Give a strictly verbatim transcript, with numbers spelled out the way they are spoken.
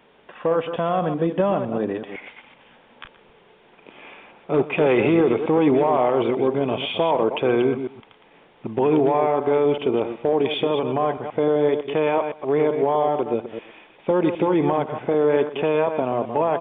the first time and be done with it. Okay, here are the three wires that we're going to solder to. The blue wire goes to the forty-seven microfarad cap, red wire to the thirty-three microfarad cap, and our black